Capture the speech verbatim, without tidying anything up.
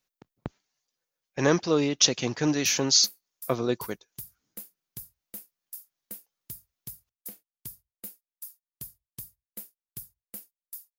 An employee checking conditions of a liquid.